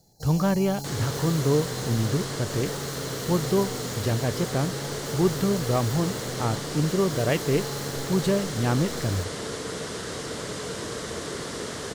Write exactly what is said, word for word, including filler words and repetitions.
ᱴᱷᱚᱸᱜᱟ ᱨᱮᱭᱟᱜ ᱰᱷᱟᱠᱚᱱ ᱫᱚ ᱩᱱᱤ ᱫᱩᱲᱩᱵ ᱠᱟᱛᱮ ᱯᱚᱫᱽᱫᱚ ᱡᱟᱸᱜᱟ ᱪᱮᱛᱟᱱ ᱵᱩᱫᱽᱫᱷᱚ, ᱵᱨᱟᱦᱢᱚᱬ ᱟᱨ ᱤᱱᱫᱨᱚ ᱫᱟᱨᱟᱭᱛᱮ ᱯᱩᱡᱟᱹᱭ ᱧᱟᱢ ᱮᱫ ᱠᱟᱱᱟ ᱾